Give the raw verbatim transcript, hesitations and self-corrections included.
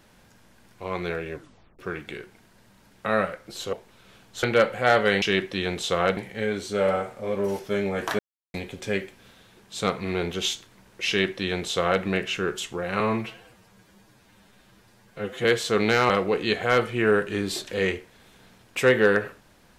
on there, you're pretty good. Alright, so, so end up having shaped the inside is uh, a little thing like this. You can take something and just shape the inside, make sure it's round. Okay, so now uh, what you have here is a trigger